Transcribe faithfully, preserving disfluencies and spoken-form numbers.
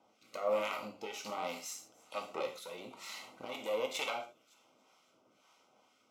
Então é um texto mais complexo aí. A ideia é tirar